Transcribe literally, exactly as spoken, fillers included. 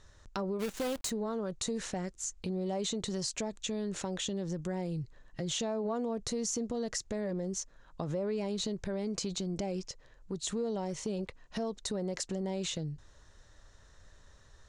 I will refer to one or two facts in relation to the structure and function of the brain, and show one or two simple experiments of very ancient parentage and date, which will, I think, help to an explanation.